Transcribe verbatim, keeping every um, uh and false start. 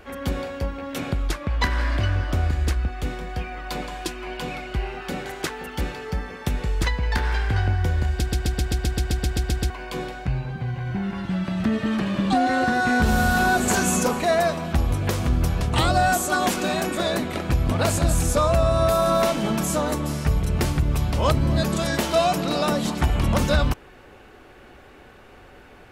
Es ist Sonnenzeit, ungetrübt und leicht und der